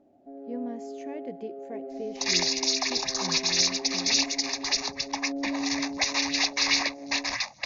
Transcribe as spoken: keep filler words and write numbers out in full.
You must try the deep fried fish with sweet and sour sauce.